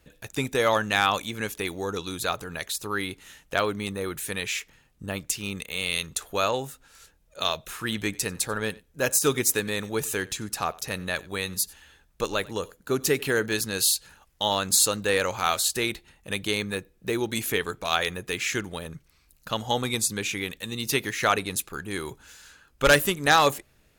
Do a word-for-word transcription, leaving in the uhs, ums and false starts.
I think they are now. Even if they were to lose out their next three, that would mean they would finish nineteen and twelve uh, pre-Big Ten tournament. That still gets them in with their two top ten net wins. But, like, look, go take care of business on Sunday at Ohio State in a game that they will be favored by and that they should win. Come home against Michigan, and then you take your shot against Purdue. But I think now if